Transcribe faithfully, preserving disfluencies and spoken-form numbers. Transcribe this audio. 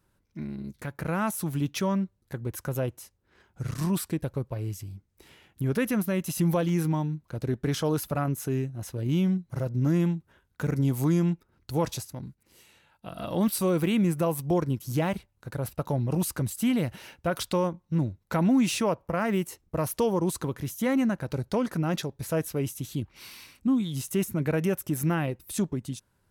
как раз увлечен, как бы это сказать, русской такой поэзией. Не вот этим, знаете, символизмом, который пришел из Франции, а своим родным, корневым творчеством. Он в свое время издал сборник «Ярь», как раз в таком русском стиле, так что, ну, кому еще отправить простого русского крестьянина, который только начал писать свои стихи? Ну, естественно, Городецкий знает всю поэтическую